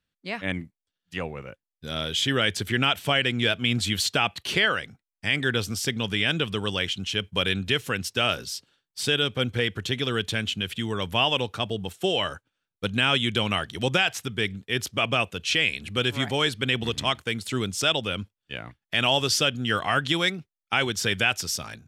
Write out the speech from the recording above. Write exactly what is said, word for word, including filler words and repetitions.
Yeah. And deal with it. Uh, she writes, if you're not fighting, that means you've stopped caring. Anger doesn't signal the end of the relationship, but indifference does. Sit up and pay particular attention if you were a volatile couple before, but now you don't argue. Well, that's the big, it's about the change. But if right. you've always been able to talk things through and settle them, yeah, and all of a sudden you're arguing, I would say that's a sign.